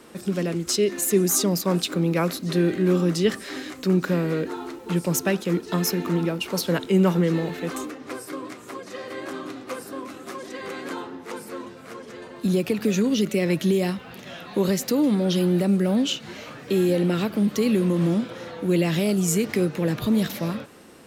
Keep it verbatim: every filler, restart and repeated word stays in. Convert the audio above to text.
Cette nouvelle amitié, c'est aussi en soi un petit coming out de le redire. Donc euh, je pense pas qu'il y a eu un seul coming out. Je pense qu'il y en a énormément en fait. Il y a quelques jours, j'étais avec Léa. Au resto, on mangeait une dame blanche et elle m'a raconté le moment où elle a réalisé que pour la première fois,